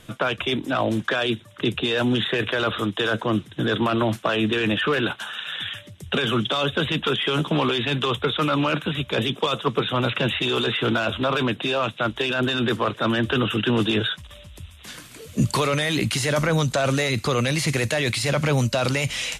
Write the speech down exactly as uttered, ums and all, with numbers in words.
ataque a un C A I que queda muy cerca de la frontera con el hermano país de Venezuela. Resultado de esta situación, como lo dicen, dos personas muertas y casi cuatro personas que han sido lesionadas. Una arremetida bastante grande en el departamento en los últimos días. Coronel, quisiera preguntarle, coronel y secretario, quisiera preguntarle